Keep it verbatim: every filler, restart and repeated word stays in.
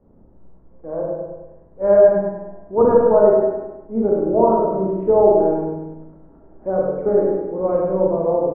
Okay? And what if, like, even one of these children have the trait? What do I know about all the